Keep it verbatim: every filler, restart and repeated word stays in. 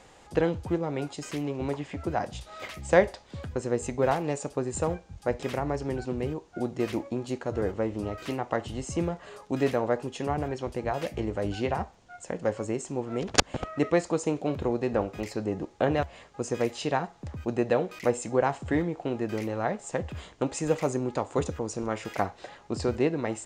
tranquilamente, sem nenhuma dificuldade, certo? Você vai segurar nessa posição, vai quebrar mais ou menos no meio, o dedo indicador vai vir aqui na parte de cima, o dedão vai continuar na mesma pegada, ele vai girar, certo? Vai fazer esse movimento. Depois que você encontrou o dedão com o seu dedo anelar, você vai tirar o dedão, vai segurar firme com o dedo anelar, certo? Não precisa fazer muita força para você não machucar o seu dedo, mas